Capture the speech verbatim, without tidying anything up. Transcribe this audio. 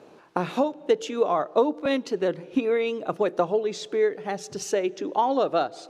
I hope that you are open to the hearing of what the Holy Spirit has to say to all of us